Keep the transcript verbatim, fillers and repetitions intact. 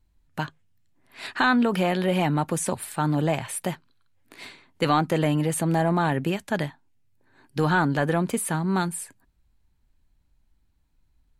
pappa. Han låg hellre hemma på soffan och läste. Det var inte längre som när de arbetade. Då handlade de tillsammans.